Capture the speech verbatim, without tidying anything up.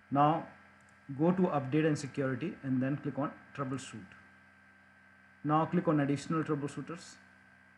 Now go to update and security and then click on troubleshoot. Now click on additional troubleshooters.